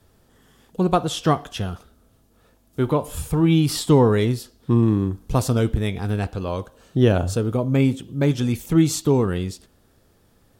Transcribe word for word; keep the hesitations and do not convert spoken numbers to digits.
What about the structure? We've got three stories, mm. plus an opening and an epilogue. Yeah. So we've got major, majorly three stories.